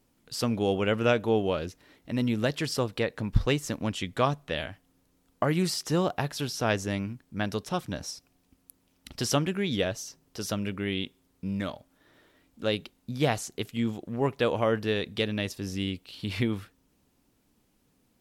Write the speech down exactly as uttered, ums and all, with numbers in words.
some goal, whatever that goal was, and then you let yourself get complacent once you got there, are you still exercising mental toughness? To some degree, yes. To some degree, no. Like, yes, if you've worked out hard to get a nice physique, you've